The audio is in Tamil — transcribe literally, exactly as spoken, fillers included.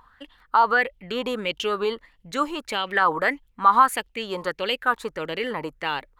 அவர் டிடி மெட்ரோவில் ஜூஹி சாவ்லாவுடன் மகாசக்தி என்ற தொலைக்காட்சித் தொடரில் நடித்தார்.